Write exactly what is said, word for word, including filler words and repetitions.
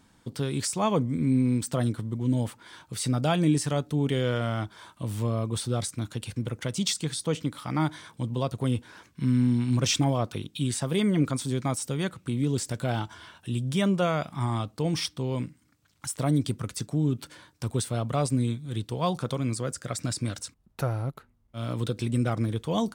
Вот их слава странников-бегунов в синодальной литературе, в государственных каких-то бюрократических источниках, она вот была такой м- мрачноватой. И со временем, к концу девятнадцатого века, появилась такая легенда о том, что странники практикуют такой своеобразный ритуал, который называется «Красная смерть». Так. Вот этот легендарный ритуал